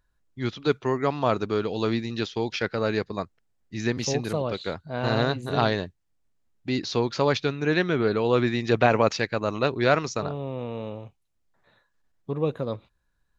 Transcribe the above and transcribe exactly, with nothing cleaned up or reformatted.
YouTube'da bir program vardı böyle olabildiğince soğuk şakalar yapılan. Soğuk İzlemişsindir Savaş. mutlaka. Hı Ha, hı, izledim. aynen. Bir soğuk savaş döndürelim mi böyle olabildiğince berbat şakalarla? Uyar mı sana? Hmm, dur bakalım.